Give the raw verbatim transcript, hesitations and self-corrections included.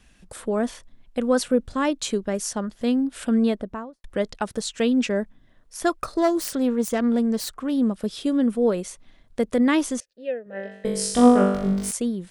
Fourth, it was replied to by something from near the bowsprit of the stranger, so closely resembling the scream of a human voice that the nicest ear might receive.